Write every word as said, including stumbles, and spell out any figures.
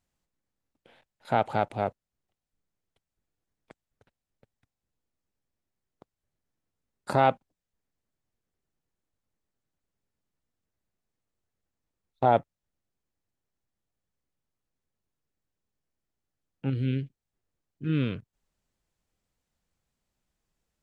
ครับครับครับครับครับอือฮึอืม